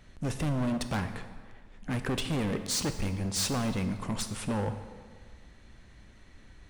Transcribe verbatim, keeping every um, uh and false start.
The thing went back. I could hear it slipping and sliding across the floor.